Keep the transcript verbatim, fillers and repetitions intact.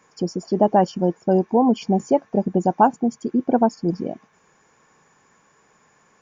сосредотачивает свою помощь на секторах безопасности и правосудия.